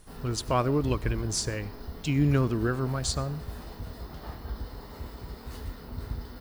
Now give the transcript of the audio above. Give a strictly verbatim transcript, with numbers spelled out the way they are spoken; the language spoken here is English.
But his father would look at him and say, "Do you know the river, my son?"